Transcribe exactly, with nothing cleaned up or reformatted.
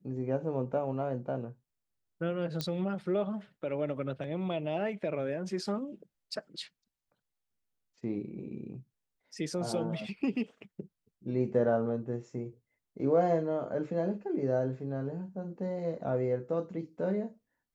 Ni siquiera se montan en una ventana. No, no, esos son más flojos, pero bueno, cuando están en manada y te rodean, sí son, chacho, Sí. sí son zombies. Ah, literalmente sí. Y bueno, el final es calidad, el final es bastante abierto a otra historia,